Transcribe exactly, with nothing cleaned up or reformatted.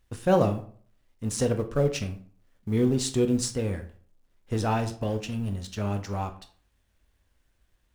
The fellow, instead of approaching, merely stood and stared, his eyes bulging and his jaw dropped.